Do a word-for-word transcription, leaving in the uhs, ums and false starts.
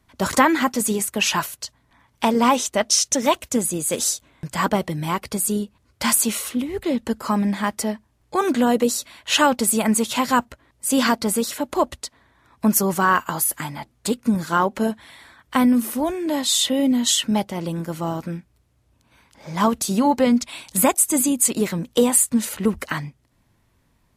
Doch dann hatte sie es geschafft. Erleichtert streckte sie sich, und dabei bemerkte sie, dass sie Flügel bekommen hatte. Ungläubig schaute sie an sich herab. Sie hatte sich verpuppt, und so war aus einer dicken Raupe ein wunderschöner Schmetterling geworden. Laut jubelnd setzte sie zu ihrem ersten Flug an.